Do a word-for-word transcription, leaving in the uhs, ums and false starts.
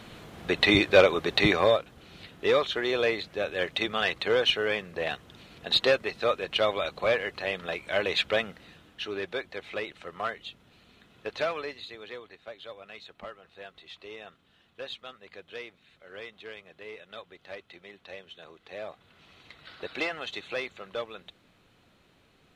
be too, that it would be too hot. They also realised that there are too many tourists around then. Instead, they thought they'd travel at a quieter time like early spring, so they booked their flight for March. The travel agency was able to fix up a nice apartment for them to stay in. This meant they could drive around during the day and not be tied to meal times in a hotel. The plane was to fly from Dublin